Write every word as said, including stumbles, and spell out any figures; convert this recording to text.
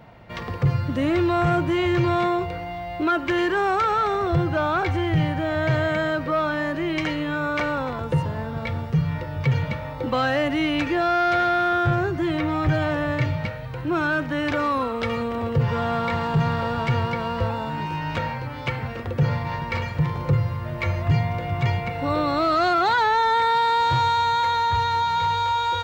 धीमा धीमा मदरा गाजरे बैरिया बैरिया धीमरे मदरो